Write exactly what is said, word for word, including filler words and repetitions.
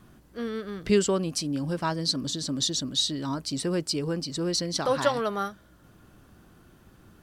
嗯嗯嗯，譬如说你几年会发生什么事什么事什么事，然后几岁会结婚几岁会生小孩，都中了吗？